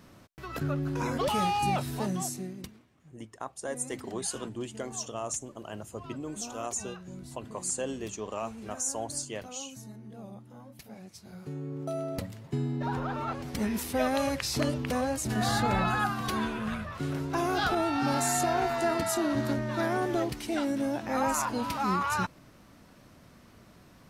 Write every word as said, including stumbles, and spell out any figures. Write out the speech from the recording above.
Liegt abseits der grösseren Durchgangsstraßen an einer Verbindungsstrasse von Corcelles-lès-Jura nach Saint-Cierges.